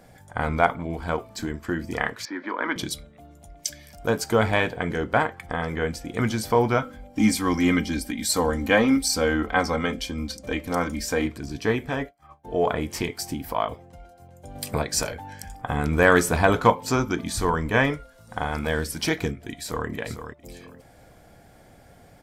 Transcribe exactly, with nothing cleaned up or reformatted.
and that will help to improve the accuracy of your images. Let's go ahead and go back and go into the images folder. These are all the images that you saw in game, so as I mentioned, they can either be saved as a JPEG or a T X T file, like so. And there is the helicopter that you saw in game, and there is the chicken that you saw in game.